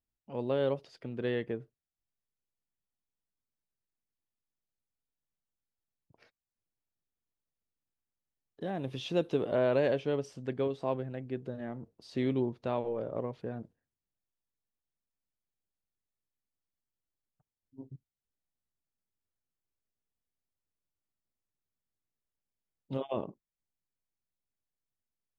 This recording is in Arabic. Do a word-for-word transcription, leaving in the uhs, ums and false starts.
والله رحت اسكندرية كده. يعني في الشتاء بتبقى رايقة شوية، بس ده الجو صعب هناك جدا يا عم، سيول وبتاع وقرف يعني. اه.